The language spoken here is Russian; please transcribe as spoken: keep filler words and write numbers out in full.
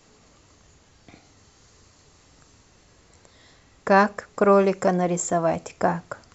как кролика нарисовать как